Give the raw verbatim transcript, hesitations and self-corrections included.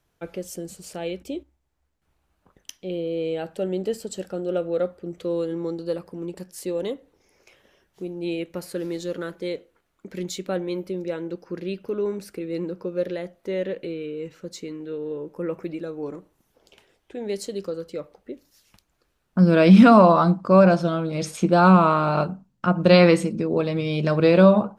Markets and Society e attualmente sto cercando lavoro appunto nel mondo della comunicazione, quindi passo le mie giornate principalmente inviando curriculum, scrivendo cover letter e facendo colloqui di lavoro. Tu invece di cosa ti occupi? Allora, io ancora sono all'università, a breve, se Dio vuole, mi laureerò